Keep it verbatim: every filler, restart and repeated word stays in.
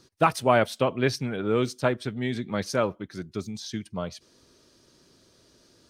That's why I've stopped listening to those types of music myself, because it doesn't suit my